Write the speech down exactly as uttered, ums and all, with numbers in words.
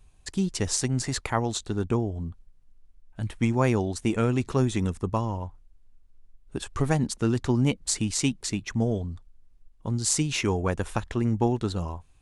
Skeeter sings his carols to the dawn, and bewails the early closing of the bar, that prevents the little nips he seeks each morn, on the seashore where the fatling boulders are.